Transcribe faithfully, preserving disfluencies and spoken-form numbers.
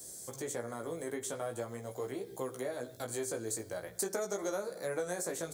ಮೂರ್ತಿ ಶರಣರು ನಿರೀಕ್ಷಣಾ ಜಾಮೀನು ಕೋರಿ ಕೋರ್ಟ್ಗೆ ಅರ್ಜಿ ಸಲ್ಲಿಸಿದ್ದಾರೆ. ಚಿತ್ರದುರ್ಗದ ಎರಡನೇ ಸೆಷನ್ಸ್